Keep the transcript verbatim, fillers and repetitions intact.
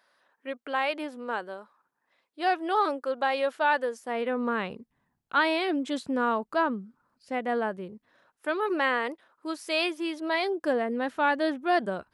replied his mother. You have no uncle by your father's side or mine. I am just now come, said Aladdin, from a man who says he is my uncle and my father's brother.